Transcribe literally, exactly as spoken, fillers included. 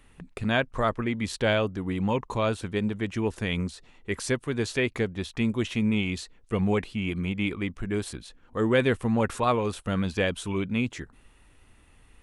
cannot properly be styled the remote cause of individual things, except for the sake of distinguishing these from what he immediately produces, or rather from what follows from his absolute nature.